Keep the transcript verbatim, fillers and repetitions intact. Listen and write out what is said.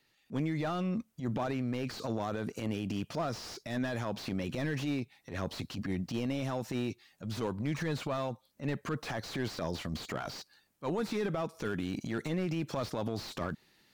When you're young, your body makes a lot of N A D plus, and that helps you make energy, it helps you keep your D N A healthy, absorb nutrients well, and it protects your cells from stress. But once you hit about thirty, your N A D plus levels start